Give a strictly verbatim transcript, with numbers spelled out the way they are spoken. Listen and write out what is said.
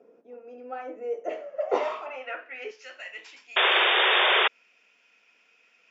you minimize it. Put it in the fridge, just like the chicken.